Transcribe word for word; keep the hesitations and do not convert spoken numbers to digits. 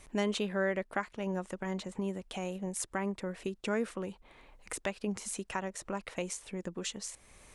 Then she heard a crackling of the branches near the cave and sprang to her feet joyfully, expecting to see Kadok's black face through the bushes.